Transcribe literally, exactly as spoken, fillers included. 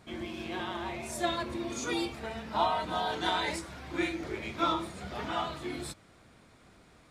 Start to shrink and harmonize. When pretty ghosts come out to